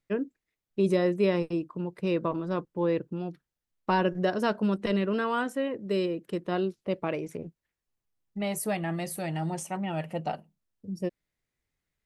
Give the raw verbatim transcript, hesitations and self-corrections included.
y ya desde ahí como que vamos a poder como parda, o sea, como tener una base de qué tal te parece. Me suena, me suena. Muéstrame a ver qué tal. Entonces,